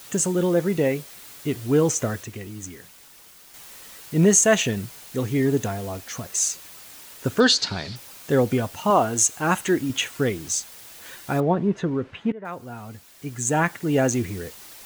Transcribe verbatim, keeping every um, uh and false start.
Practice a little every day, it will start to get easier. In this session, you'll hear the dialogue twice. The first time, there will be a pause after each phrase. I want you to repeat it out loud exactly as you hear it.